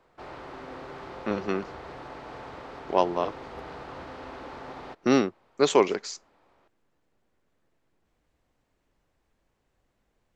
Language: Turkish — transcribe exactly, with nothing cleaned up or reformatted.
Hı hı. Vallahi. Hı. Ne soracaksın?